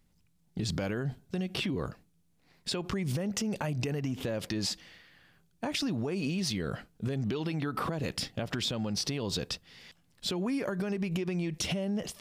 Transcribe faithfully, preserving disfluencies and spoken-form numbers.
is better than a cure. So preventing identity theft is actually way easier than building your credit after someone steals it. So we are going to be giving you ten